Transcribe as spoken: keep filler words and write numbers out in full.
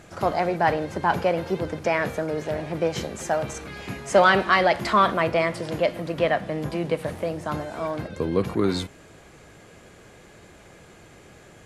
It's called Everybody, and it's about getting people to dance and lose their inhibitions. So it's, so I'm, I like taunt my dancers and get them to get up and do different things on their own. The look was